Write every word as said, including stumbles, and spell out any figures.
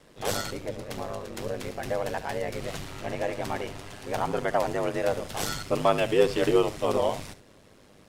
D K Shivakumar ಅವರು ಊರಲ್ಲಿ ಬಂಡೆಗಳೆಲ್ಲ ಖಾಲಿಯಾಗಿದೆ, ಗಣಿಗಾರಿಕೆ ಮಾಡಿ ಈಗ ರಾಮದುರ್ಗ ಬೆಟ್ಟ ಒಂದೇ ಉಳಿದಿರೋದು. ಸನ್ಮಾನ್ಯ ಬಿ ಎಸ್ ಯಡಿಯೂರಪ್ಪನವರು